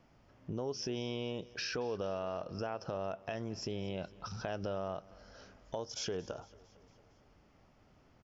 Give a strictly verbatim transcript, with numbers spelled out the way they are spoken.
Nothing showed that anything had altered.